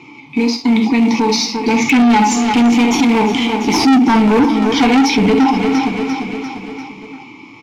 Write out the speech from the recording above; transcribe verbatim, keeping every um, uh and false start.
Los encuentros, las cañas que iniciativos y Zumpango traversent le département.